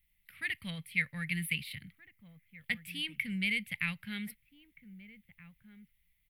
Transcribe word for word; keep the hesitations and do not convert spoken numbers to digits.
Critical to your organization. Critical to your a organization. Team committed to outcomes. A team committed to outcomes